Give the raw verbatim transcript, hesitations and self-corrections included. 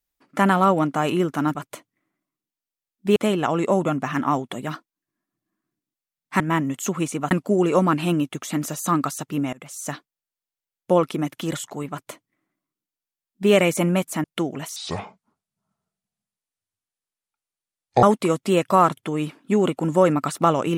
Tänä lauantai-iltana teillä oli oudon vähän autoja. Hän männyt suhisivat, hän kuuli oman hengityksensä sankassa pimeydessä. Polkimet kirskuivat. Viereisen metsän tuulessa. Autiotie kaartui juuri kun voimakas valo